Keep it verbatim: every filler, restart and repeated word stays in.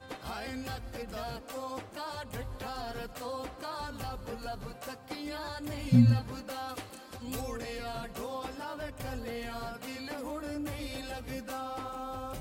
हाय नक दा कोका डठार तोका लब लब तकिया नहीं लभदा मुड़िया ढोला वे कलिया दिल हुण नहीं लगदा।